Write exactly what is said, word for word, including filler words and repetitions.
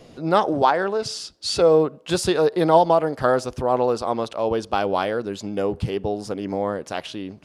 not wireless. So just uh, in all modern cars, the throttle is almost always by wire. There's no cables anymore. It's actually